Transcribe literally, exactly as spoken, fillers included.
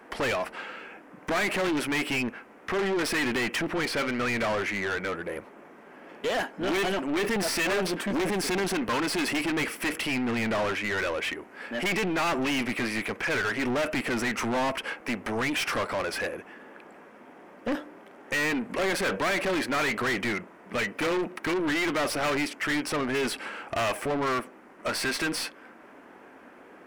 playoff. Brian Kelly was making, per U S A Today, two point seven million dollars a year at Notre Dame. Yeah. No, with, I know. with incentives with incentives and bonuses, he can make fifteen million dollars a year at L S U. Yeah. He did not leave because he's a competitor. He left because they dropped the Brinks truck on his head. Yeah. And like I said, Brian Kelly's not a great dude. Like, go go read about how he's treated some of his uh, former assistants.